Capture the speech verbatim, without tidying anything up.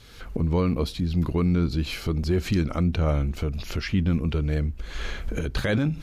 und wollen aus diesem Grunde sich von sehr vielen Anteilen von verschiedenen Unternehmen äh, trennen.